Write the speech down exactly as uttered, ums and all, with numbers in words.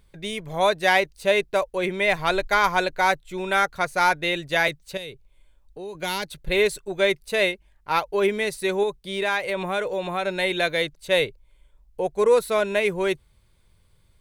यदि भऽ जाइत छै तऽ ओहिमे हल्का हल्का चूना खसा देल जाइत छै, ओ गाछ फ्रेश उगैत छै आ ओहिमे सेहो कीड़ा एम्हर ओम्हर नहि लगैत छै, ओकरोसँ नहि होइत।